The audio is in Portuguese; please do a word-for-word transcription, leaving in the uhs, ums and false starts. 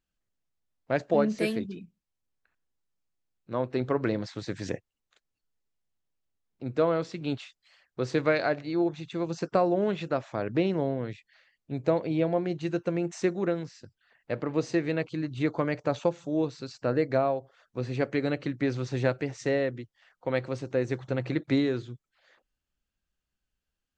Mas pode ser feito. Entendi. Não tem problema se você fizer. Então é o seguinte, você vai ali, o objetivo é você estar longe da falha, bem longe. Então, e é uma medida também de segurança. É para você ver naquele dia como é que tá a sua força, se tá legal. Você já pegando aquele peso, você já percebe como é que você tá executando aquele peso.